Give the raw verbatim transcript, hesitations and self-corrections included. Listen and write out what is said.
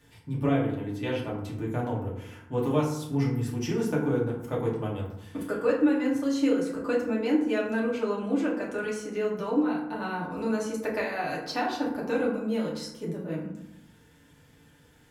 Неправильно, ведь я же там типа экономлю. Вот у вас с мужем не случилось такое в какой-то момент? В какой-то момент случилось. В какой-то момент я обнаружила мужа, который сидел дома. А, ну, у нас есть такая чаша, в которую мы мелочь скидываем.